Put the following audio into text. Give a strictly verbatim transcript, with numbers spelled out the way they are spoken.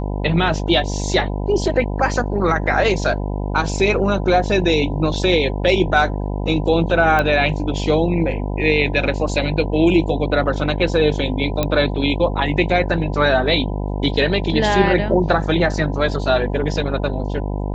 Es más, tía, si a ti se te pasa por la cabeza hacer una clase de, no sé, payback en contra de la institución de, de reforzamiento público, contra la persona que se defendió en contra de tu hijo, a ti te cae también dentro de la ley. Y créeme que yo estoy Claro. recontra feliz haciendo eso, ¿sabes? Creo que se me nota mucho.